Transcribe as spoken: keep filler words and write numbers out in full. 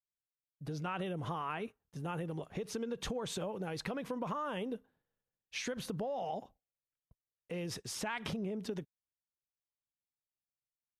does not hit him high, does not hit him low, hits him in the torso. Now he's coming from behind, strips the ball, is sacking him to the